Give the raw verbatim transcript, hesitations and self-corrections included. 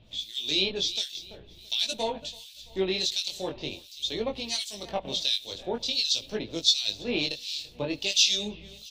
So your lead is thirty. By the boat, your lead is cut to fourteen. So you're looking at it from a couple of standpoints. fourteen is a pretty good sized lead, but it gets you